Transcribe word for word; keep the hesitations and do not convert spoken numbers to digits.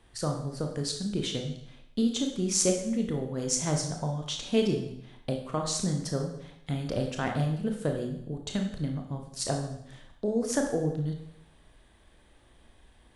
Examples of this condition: each of these secondary doorways has an arched heading, a cross lintel, and a triangular filling or tympanum of its own, all subordinate